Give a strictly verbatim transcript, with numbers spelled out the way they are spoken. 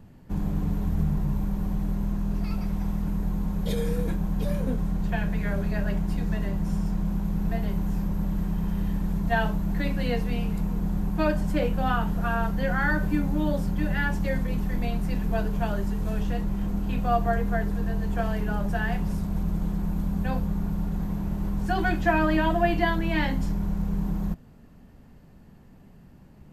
Trying to figure out, we got like two minutes. Minutes. Now, quickly as we about to take off, um, there are a few rules. Do ask everybody to remain seated while the trolley is in motion. Keep all body parts within the trolley at all times. Nope. Silver trolley all the way down the end.